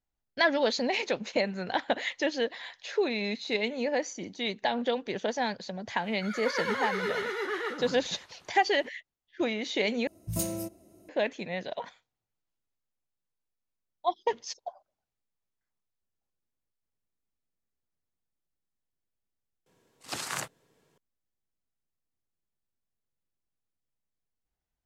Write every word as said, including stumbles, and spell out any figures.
那如果是那种片子呢，就是处于悬疑和喜剧当中，比如说像什么《唐人街神探》那种，就是它是处于悬疑合体那种。哦，